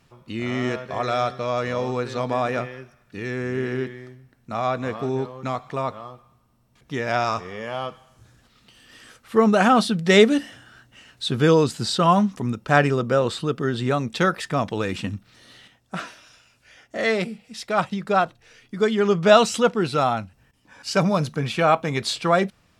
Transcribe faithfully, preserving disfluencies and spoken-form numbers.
Jut ala jou zamaya. Jut na ne kook na clock. Yeah. Yeah. From the House of David, Seville is the song from the Patti LaBelle Slippers Young Turks compilation. Hey, Scott, you got you got your LaBelle slippers on. Someone's been shopping at Stripe